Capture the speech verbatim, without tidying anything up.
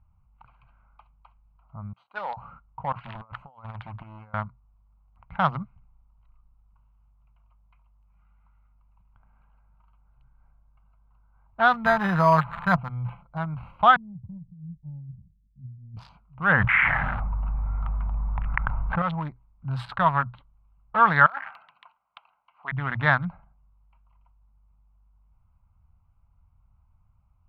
I'm still cautious about falling into the uh, chasm. And that is our seventh and final crossing of this bridge. So as we discovered earlier, if we do it again,